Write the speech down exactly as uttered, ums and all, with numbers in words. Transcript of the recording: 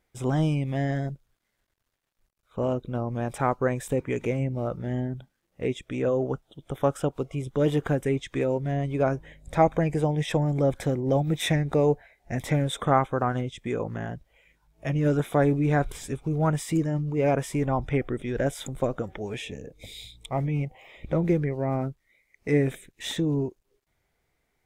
It's lame, man. Fuck no, man. Top Rank, step your game up, man. H B O, what, what the fuck's up with these budget cuts, H B O, man? You got Top Rank is only showing love to Lomachenko and Terrence Crawford on H B O, man. Any other fight we have to, if we want to see them, we gotta see it on pay-per-view. That's some fucking bullshit. I mean, don't get me wrong. If shoot,